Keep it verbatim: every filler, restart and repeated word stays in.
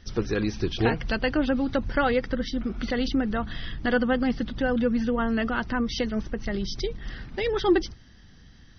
specjalistycznie. Tak, dlatego, że był to projekt, który pisaliśmy do Narodowego Instytutu Audiowizualnego, a tam siedzą specjaliści, no i muszą być